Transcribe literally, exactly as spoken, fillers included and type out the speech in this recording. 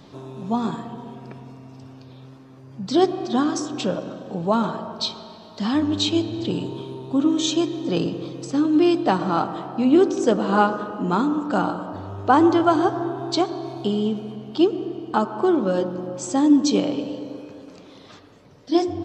one. Dhritarashtra उवाच धर्मक्षेत्रे कुरुक्षेत्रे संवेतः युयुत्सवः मामका पांडवः च एव किम अकुर्वत संजय।